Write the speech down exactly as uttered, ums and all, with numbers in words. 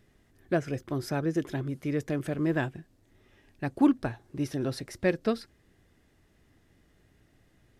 las responsables de transmitir esta enfermedad. La culpa, dicen los expertos,